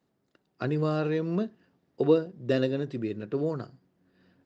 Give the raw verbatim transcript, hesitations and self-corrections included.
අනිවාර්යයෙන්ම ඔබ දැනගෙන තිබෙන්නට ඕන.